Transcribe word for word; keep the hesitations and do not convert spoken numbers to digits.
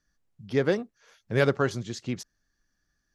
giving, and the other person just keeps